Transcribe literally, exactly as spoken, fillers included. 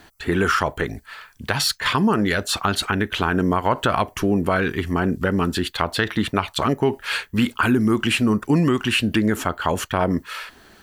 Teleshopping. Das kann man jetzt als eine kleine Marotte abtun, weil ich meine, wenn man sich tatsächlich nachts anguckt, wie alle möglichen und unmöglichen Dinge verkauft haben,